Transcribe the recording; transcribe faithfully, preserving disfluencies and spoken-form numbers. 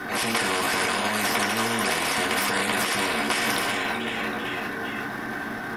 I think I'll have always been lonely and afraid of change.